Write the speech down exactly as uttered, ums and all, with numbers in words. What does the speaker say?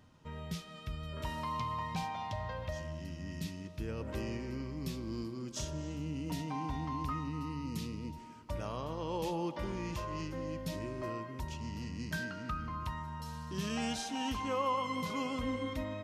一粒柔情流对彼边去，伊是向阮。